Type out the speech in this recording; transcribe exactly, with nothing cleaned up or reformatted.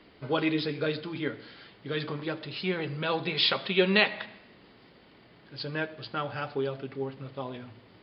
what it is that you guys do here. You guys are going to be up to here in Meldish, up to your neck. Because Annette was now halfway out the door with Natalia.